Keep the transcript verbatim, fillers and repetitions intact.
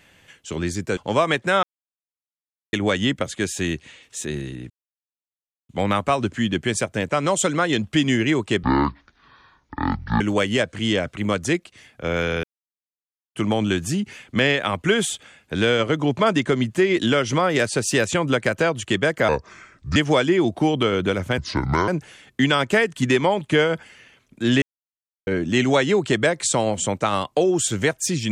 sur les États-Unis. On va maintenant éloigner parce que c'est, c'est... on en parle depuis, depuis un certain temps. Non seulement il y a une pénurie au Québec, le loyer à prix, à prix modique, euh, tout le monde le dit, mais en plus, le regroupement des comités logements et associations de locataires du Québec a dévoilé au cours de, de la fin de semaine une enquête qui démontre que les, euh, les loyers au Québec sont, sont en hausse vertigineuse.